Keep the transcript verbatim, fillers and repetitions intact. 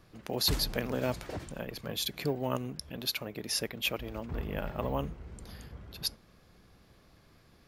Borsix have been lit up. Uh, he's managed to kill one and just trying to get his second shot in on the uh, other one. Just